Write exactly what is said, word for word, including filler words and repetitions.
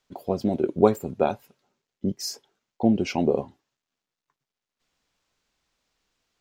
Un croisement de Wife of Bath x Comte de Chambord.